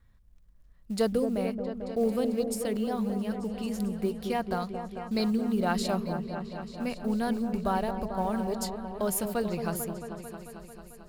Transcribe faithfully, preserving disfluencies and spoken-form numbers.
ਜਦੋਂ ਮੈਂ ਓਵਨ ਵਿੱਚ ਸੜੀਆਂ ਹੋਈਆਂ ਕੁੱਕੀਜ਼ ਨੂੰ ਦੇਖਿਆ ਤਾਂ ਮੈਨੂੰ ਨਿਰਾਸ਼ਾ ਹੋਈ। ਮੈਂ ਉਨ੍ਹਾਂ ਨੂੰ ਦੁਬਾਰਾ ਪਕਾਉਣ ਵਿੱਚ ਅਸਫ਼ਲ ਰਿਹਾ ਸੀ।